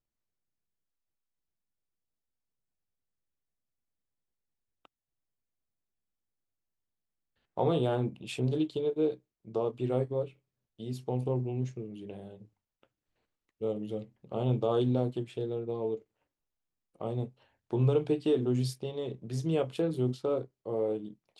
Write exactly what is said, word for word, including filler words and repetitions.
Ama yani şimdilik yine de daha bir ay var. İyi sponsor bulmuşsunuz yine yani. Güzel güzel. Aynen, daha illaki bir şeyler daha olur. Aynen. Bunların peki lojistiğini biz mi yapacağız, yoksa e,